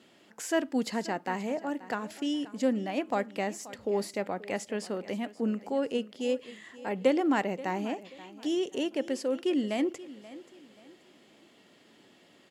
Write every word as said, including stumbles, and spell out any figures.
अक्सर पूछा जाता है और काफ़ी जो नए पॉडकास्ट होस्ट या पॉडकास्टर्स होते हैं उनको एक ये डिलेमा रहता है कि एक एपिसोड की लेंथ